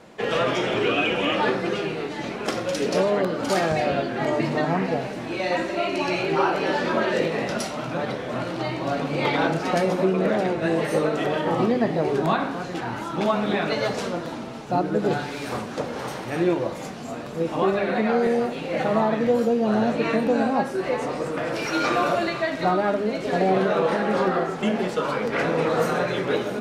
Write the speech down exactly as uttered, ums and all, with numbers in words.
इन्हें ना क्या बोलो? सात बजे नहीं होगा। एक साढ़े आठ बजे उधर जाना है, कितने तो जाना? साढ़े आठ बजे साढ़े आठ बजे